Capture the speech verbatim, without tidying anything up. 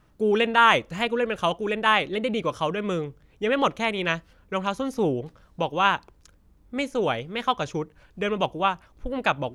กูเล่นได้แต่ให้กูเล่นเป็นเขากูเล่นได้เล่นได้ดีกว่าเขาด้วยมึงยังไม่หมดแค่นี้นะรองเท้าส้นสูงบอกว่าไม่สวยไม่เข้ากับชุดเดินมาบอกกูว่าผู้กำกับบอก